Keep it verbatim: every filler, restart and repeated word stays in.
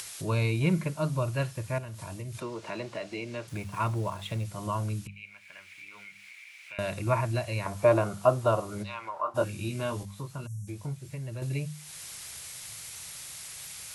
ويمكن اكبر درس فعلا اتعلمته اتعلمت قد ايه الناس بيتعبوا عشان يطلعوا مية جنيه مثلا في اليوم. فالواحد لا يعني فعلا قدر النعمة وقدر القيمة، وخصوصا لما بيكون في سن بدري